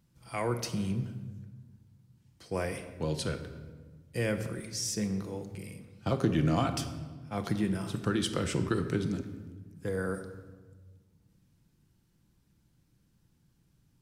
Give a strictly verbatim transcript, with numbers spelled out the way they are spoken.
our team play. Well said. Every single game. How could you not? How could you not? It's a pretty special group, isn't it? They're